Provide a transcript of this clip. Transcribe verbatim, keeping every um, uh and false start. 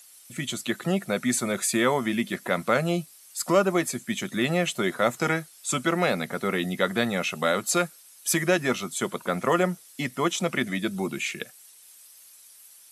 графических книг, написанных си и о великих компаний, складывается впечатление, что их авторы – супермены, которые никогда не ошибаются, всегда держат все под контролем и точно предвидят будущее.